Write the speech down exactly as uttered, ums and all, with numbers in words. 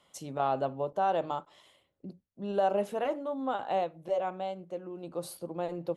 si vada a votare, ma il referendum è veramente l'unico strumento